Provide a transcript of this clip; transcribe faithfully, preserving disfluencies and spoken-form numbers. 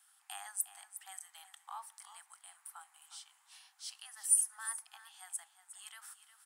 as the president of the Lebo M Foundation. She is a smart and has a beautiful